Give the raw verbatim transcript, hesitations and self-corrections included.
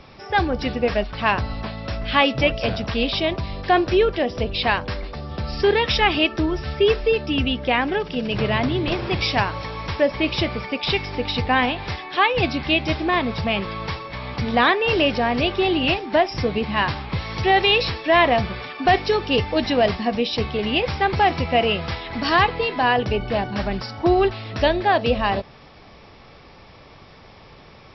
समुचित व्यवस्था, hi tech education, computer शिक्षा, सुरक्षा हेतु सीसीटीवी कैमरों की निगरानी में शिक्षा, प्रशिक्षित शिक्षक शिक्षिकाएं, हाई एजुकेटेड मैनेजमेंट, लाने ले जाने के लिए बस सुविधा। प्रवेश प्रारंभ। बच्चों के उज्जवल भविष्य के लिए संपर्क करें भारती बाल विद्या भवन स्कूल, गंगा विहार।